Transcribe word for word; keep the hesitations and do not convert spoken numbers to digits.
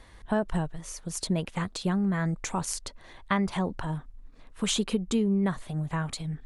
Her purpose was to make that young man trust and help her, for she could do nothing without him.